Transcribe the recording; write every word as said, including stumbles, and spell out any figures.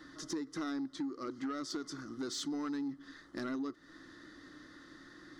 to take time to address it this morning, and I look